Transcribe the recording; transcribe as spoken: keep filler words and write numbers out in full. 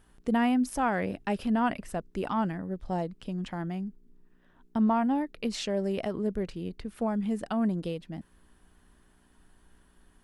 "Then I am sorry I cannot accept the honor," replied King Charming. "A monarch is surely at liberty to form his own engagement."